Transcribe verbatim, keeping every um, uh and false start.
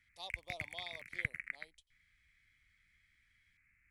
Top about a mile up here at night.